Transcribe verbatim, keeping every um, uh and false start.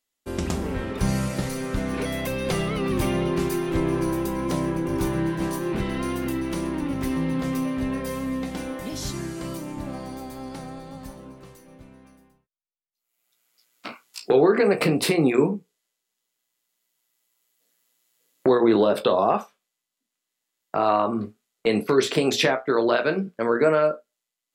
Well, we're going to continue where we left off um, in First Kings chapter eleven, and we're going to